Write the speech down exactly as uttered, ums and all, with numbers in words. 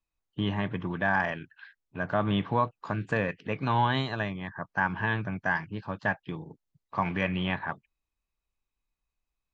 ที่ให้ไปดูได้แล้วก็มีพวกคอนเสิร์ตเล็กน้อยอะไรเงี้ยครับตามห้างต่างๆที่เขาจัดอยู่ของเดือนนี้ครับ